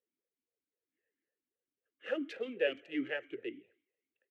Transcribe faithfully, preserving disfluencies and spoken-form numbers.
How tone deaf do you have to be